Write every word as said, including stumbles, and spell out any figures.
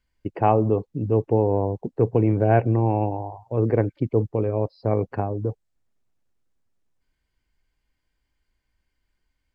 di caldo. Dopo, dopo l'inverno ho sgranchito un po' le ossa al caldo.